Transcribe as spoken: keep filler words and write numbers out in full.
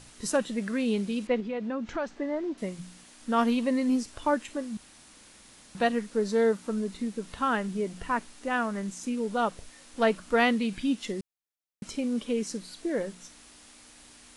to such a degree, indeed, that he had no trust in anything, not even in his parchment. Better to preserve from the tooth of time, he had packed down and sealed up, like brandy peaches, a tin case of spirits.